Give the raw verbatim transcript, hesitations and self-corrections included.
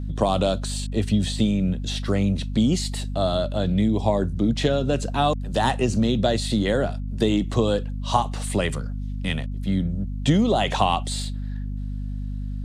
products. If you've seen Strange Beast, uh, a new hard bucha that's out, that is made by Sierra. They put hop flavor in it. If you do like hops,